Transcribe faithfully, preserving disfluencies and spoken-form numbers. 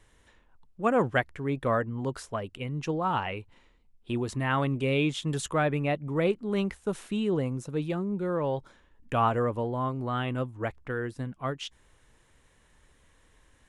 what a rectory garden looks like in July, he was now engaged in describing at great length the feelings of a young girl, daughter of a long line of rectors and arch